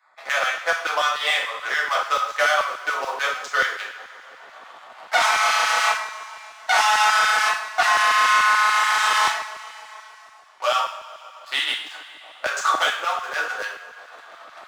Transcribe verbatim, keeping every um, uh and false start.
And I kept them on the ambulance. Here's my son Skylar, let's do a little demonstration. Well, geez, that's quite something, isn't it?